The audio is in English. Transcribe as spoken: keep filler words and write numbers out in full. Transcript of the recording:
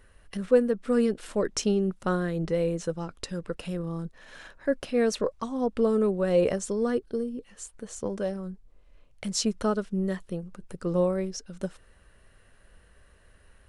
And when the brilliant fourteen fine days of October came on, her cares were all blown away as lightly as thistledown, and she thought of nothing but the glories of the